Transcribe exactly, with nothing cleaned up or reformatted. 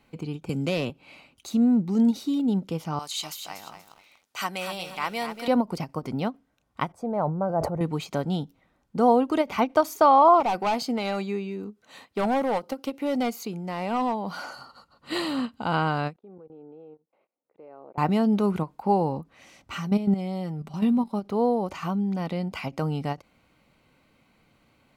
드릴 텐데 김문희 님께서 주셨어요. 밤에, 밤에 라면, 라면 끓여 먹고 잤거든요. 아침에 엄마가 저를 보시더니 너 얼굴에 달 떴어 라고 하시네요. 유유. 영어로 어떻게 표현할 수 있나요? 아, 김문희님. 그래요. 라면도 그렇고 밤에는 뭘 먹어도 다음 날은 달덩이가